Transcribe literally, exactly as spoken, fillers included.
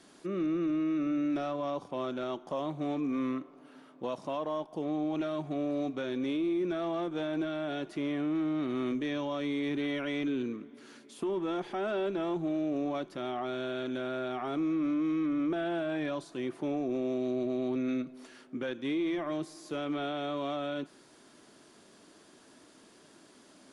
وخلقهم وخرقوا له بنين وبنات بغير علم سبحانه وتعالى عما يصفون بديع السماوات